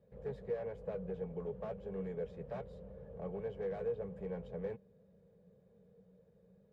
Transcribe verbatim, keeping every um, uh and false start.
que han estat desenvolupats en universitats, algunes vegades amb finançament